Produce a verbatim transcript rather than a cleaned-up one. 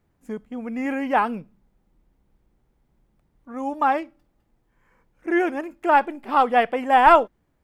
ซื้อพิมพ์วันนี้หรือยังรู้ไหมเรื่องนั้นกลายเป็นข่าวใหญ่ไปแล้ว